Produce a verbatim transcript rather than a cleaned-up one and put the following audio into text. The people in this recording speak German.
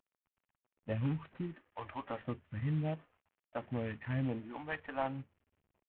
der hochzieht und Ultraschutz verhindert, dass neue Keime in die Umwelt gelangen